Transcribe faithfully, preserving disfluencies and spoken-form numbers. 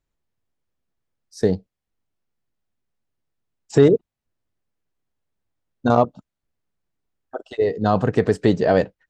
Sí. ¿Sí? No, porque, no, porque pues pille, a ver.